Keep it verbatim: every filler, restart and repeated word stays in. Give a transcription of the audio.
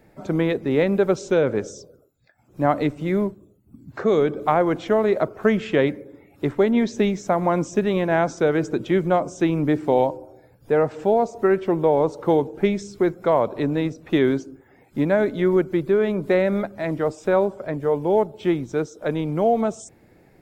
to me at the end of a service. Now, if you could, I would surely appreciate if when you see someone sitting in our service that you've not seen before, there are four spiritual laws called peace with God in these pews. You know, you would be doing them and yourself and your Lord Jesus an enormous